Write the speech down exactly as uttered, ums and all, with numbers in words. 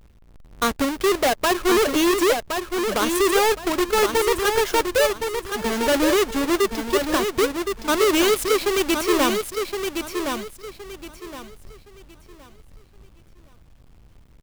আতঙ্কের ব্যাপার হলো এই যে ব্যাপার হলো বাসে যাওয়ার পরিকল্পনা থাকা সত্ত্বেও ব্যাঙ্গালোরে জরুরি টিকিট কাটতে আমি রেল স্টেশনে গেছিলাম স্টেশনে গেছিলাম স্টেশনে গেছিলাম